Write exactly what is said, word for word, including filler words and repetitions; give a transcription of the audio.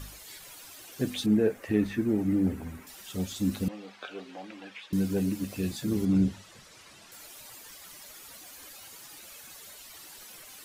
hepsinde tesiri oluyor. Sarsıntının ve kırılmanın hepsinde belli bir tesiri oluyor.